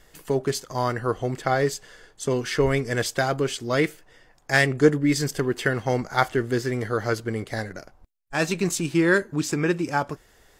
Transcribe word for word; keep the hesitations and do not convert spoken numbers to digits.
focused on her home ties, so showing an established life and good reasons to return home after visiting her husband in Canada. As you can see here, we submitted the application